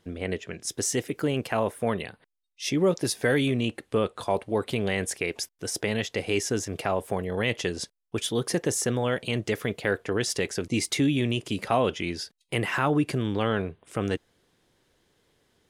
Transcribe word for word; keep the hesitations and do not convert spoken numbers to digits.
management, specifically in California. She wrote this very unique book called Working Landscapes, The Spanish Dehesas and California Ranches, which looks at the similar and different characteristics of these two unique ecologies and how we can learn from the